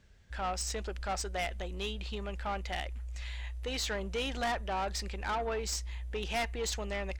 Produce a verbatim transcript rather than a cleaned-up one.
Cause, simply because of that. They need human contact. These are indeed lap dogs and can always be happiest when they're in the